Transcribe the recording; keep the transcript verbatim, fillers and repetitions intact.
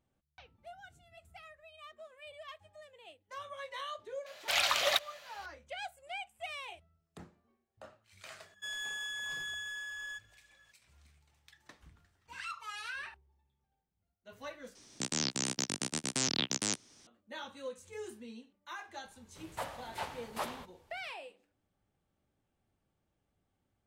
They want you to mix sour green apple and radioactive lemonade. Not right now, dude. I'm trying to do Fortnite. Just mix it. The flavors. Now, if you'll excuse me, I've got some cheats to class Daily Evil.